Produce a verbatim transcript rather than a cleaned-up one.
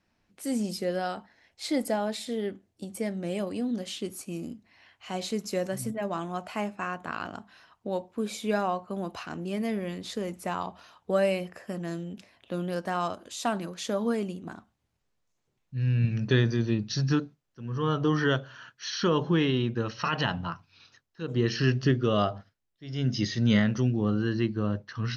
自己觉得社交是一件没有用的事情，还是觉得现嗯，在网络太发达了，我不需要跟我旁边的人社交，我也可能轮流到上流社会里嘛。嗯，对对对，这都怎么说呢？都是社会的发展吧。特别是这个最近几十年，中国的这个城市